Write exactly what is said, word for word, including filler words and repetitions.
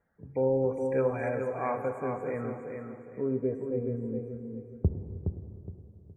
Bull still has offices in Louisville.